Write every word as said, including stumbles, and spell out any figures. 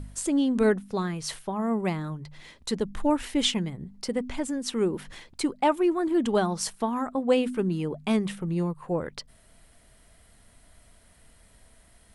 Singing bird flies far around, to the poor fisherman, to the peasant's roof, to everyone who dwells far away from you and from your court.